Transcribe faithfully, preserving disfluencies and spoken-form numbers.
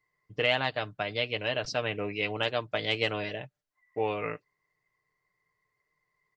entré a la campaña que no era, o sea, me logué en una campaña que no era por,